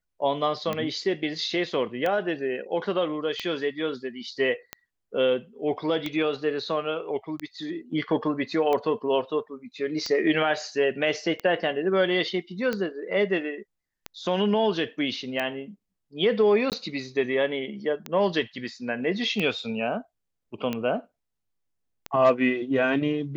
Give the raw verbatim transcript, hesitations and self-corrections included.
Ondan sonra işte birisi şey sordu. Ya dedi o kadar uğraşıyoruz ediyoruz dedi işte e, okula gidiyoruz dedi. Sonra okul bitiyor, ilkokul bitiyor, ortaokul, ortaokul bitiyor, lise, üniversite, meslek derken dedi böyle yaşayıp gidiyoruz dedi. E dedi sonu ne olacak bu işin yani niye doğuyoruz ki biz dedi yani ya ne olacak gibisinden. Ne düşünüyorsun ya bu konuda? Abi yani